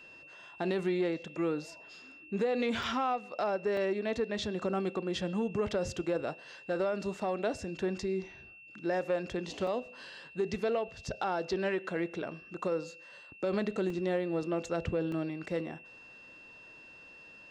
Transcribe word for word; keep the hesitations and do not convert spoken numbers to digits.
and every year it grows. Then we have uh, the United Nations Economic Commission, who brought us together. They're the ones who found us in twenty eleven, twenty twelve. They developed a generic curriculum because biomedical engineering was not that well known in Kenya.